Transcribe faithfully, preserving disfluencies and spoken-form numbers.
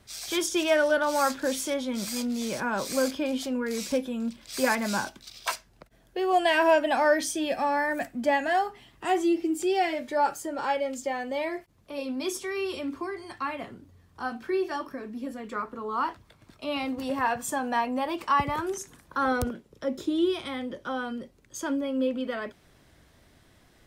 just to get a little more precision in the uh, location where you're picking the item up. We will now have an R C arm demo. As you can see, I have dropped some items down there. A mystery important item, uh, pre-velcroed because I drop it a lot. And we have some magnetic items, um, a key, and um, something maybe that I